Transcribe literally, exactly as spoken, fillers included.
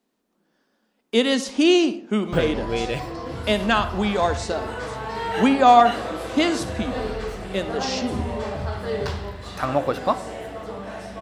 It is He who made us, and not we ourselves. We are His people in the sheep. 닭 먹고 싶어?